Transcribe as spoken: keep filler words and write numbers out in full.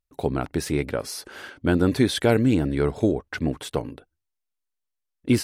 kommer att besegras, men den tyska armén gör hårt motstånd.